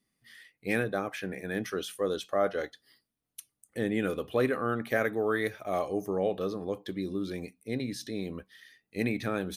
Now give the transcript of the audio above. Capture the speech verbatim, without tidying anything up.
and adoption and interest for this project. And, you know, the play to earn category uh, overall doesn't look to be losing any steam anytime